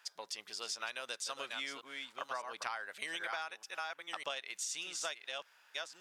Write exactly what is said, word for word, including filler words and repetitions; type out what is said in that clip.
basketball team. Because, listen, I know that some of you are probably tired of hearing about it, but it seems like they'll